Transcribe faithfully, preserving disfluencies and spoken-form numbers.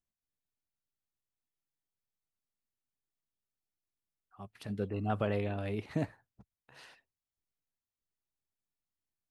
Option तो देना पड़ेगा भाई।